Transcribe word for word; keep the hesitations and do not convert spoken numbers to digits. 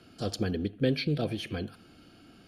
Als meine Mitmenschen darf ich mein